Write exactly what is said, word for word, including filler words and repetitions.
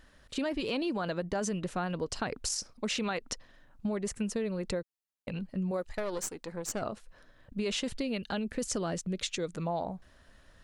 She might be any one of a dozen definable types, or she might, more disconcertingly to her companion and more perilously to herself, be a shifting and uncrystallized mixture of them all.